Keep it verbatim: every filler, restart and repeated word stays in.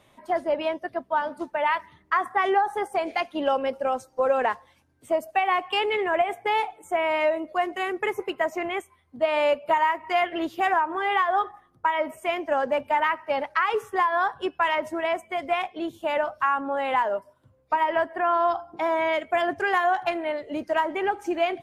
Rachas de viento que puedan superar hasta los sesenta kilómetros por hora. Se espera que en el noreste se encuentren precipitaciones de carácter ligero a moderado, para el centro de carácter aislado y para el sureste de ligero a moderado. Para el otro, eh, para el otro lado, en el litoral del occidente,